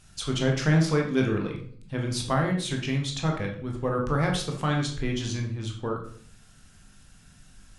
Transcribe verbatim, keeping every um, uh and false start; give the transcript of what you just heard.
which I translate literally, have inspired Sir James Tuckett with what are perhaps the finest pages in his work.